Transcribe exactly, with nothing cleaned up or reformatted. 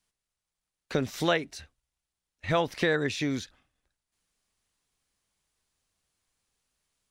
conflate healthcare issues